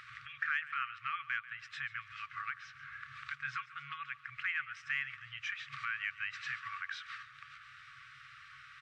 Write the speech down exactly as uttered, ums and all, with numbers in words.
All cane farmers know about these two milk byproducts, but there's often not a complete understanding of the nutritional value of these two products.